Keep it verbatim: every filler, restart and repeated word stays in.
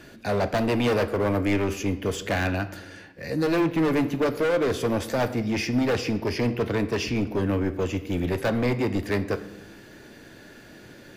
alla pandemia da coronavirus in Toscana. Nelle ultime ventiquattro ore sono stati diecimilacinquecentotrentacinque i nuovi positivi, l'età media è di trenta